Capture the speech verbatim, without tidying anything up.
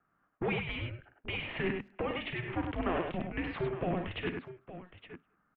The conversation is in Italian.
Weaving disse: pollice infortunato, nessun pollice, nessun pollice.